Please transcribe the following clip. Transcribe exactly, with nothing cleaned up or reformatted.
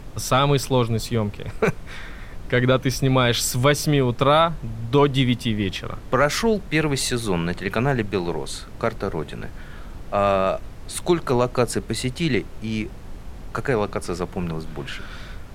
самой сложной съемки. Когда ты снимаешь с восьми утра до девяти вечера. Прошел первый сезон на телеканале «Белрос», «Карта Родины». А сколько локаций посетили и какая локация запомнилась больше?